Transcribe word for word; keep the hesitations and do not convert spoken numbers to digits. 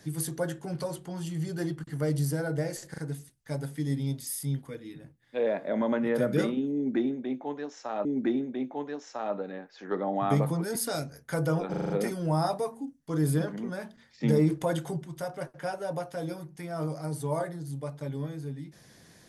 E você pode contar os pontos de vida ali, porque vai de zero a dez cada, cada fileirinha de cinco ali, né? É, é uma maneira Entendeu? bem, bem, bem condensada, bem, bem condensada, né? Se jogar um Bem ábaco aqui. condensada. Cada um tem Aham, um ábaco, por exemplo, uhum, né? sim, Daí pode computar para cada batalhão, tem a- as ordens dos batalhões ali.